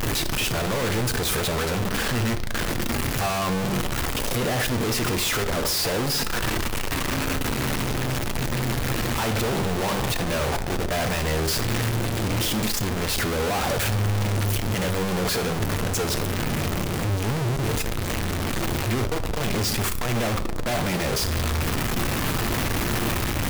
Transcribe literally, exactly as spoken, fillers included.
it's just not in Origins, because for some reason. Mm-hmm. um, it actually basically straight out says, I don't want to know who the Batman is. He keeps the mystery alive. And everyone looks at him and says, your whole point is to find out who Batman is.